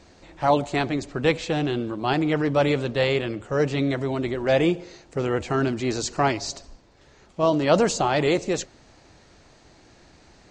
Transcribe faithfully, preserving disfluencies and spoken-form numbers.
Harold Camping's prediction and reminding everybody of the date and encouraging everyone to get ready for the return of Jesus Christ. Well, on the other side, atheists